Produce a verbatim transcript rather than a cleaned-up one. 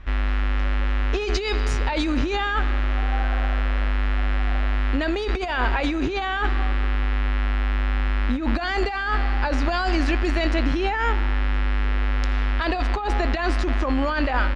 Egypt, are you here? Namibia, are you here? Uganda as well is represented here. And of course the dance troupe from Rwanda.